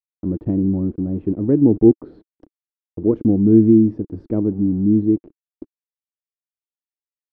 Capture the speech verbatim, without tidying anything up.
I'm retaining more information. I've read more books. I've watched more movies. I've discovered new music.